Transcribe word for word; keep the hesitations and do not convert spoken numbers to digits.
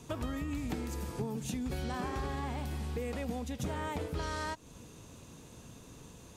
a breeze. Won't you fly, baby, won't you try and fly?